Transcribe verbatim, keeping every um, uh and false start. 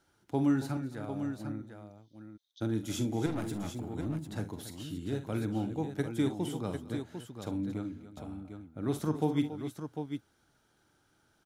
보물상자, 보물상자 오늘 전해주신 곡의 마지막 곡은 차이콥스키의 관례 모음곡 백두의 호수 가운데 정경, 정경, 로스트로포빗, 로스트로포빗